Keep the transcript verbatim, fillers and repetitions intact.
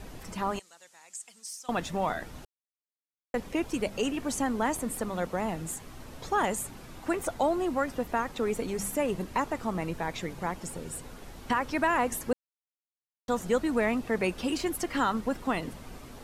Italian leather bags, and so much more. At fifty to eighty percent less than similar brands. Plus, Quince only works with factories that use safe and ethical manufacturing practices. Pack your bags with you'll be wearing for vacations to come with Quince.